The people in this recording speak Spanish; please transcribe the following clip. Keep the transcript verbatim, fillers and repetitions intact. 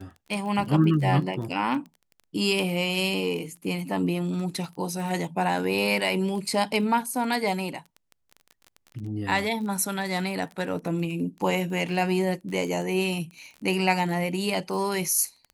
Es una No, no, capital de no. acá y es, tienes también muchas cosas allá para ver. Hay mucha, es más zona llanera. Ya. Allá es más zona llanera, pero también puedes ver la vida de allá de, de la ganadería, todo eso.